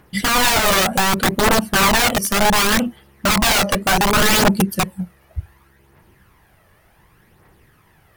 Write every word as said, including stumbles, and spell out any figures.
Genero edo topografo ere izan behar mapa bateko adimena edukitzeko.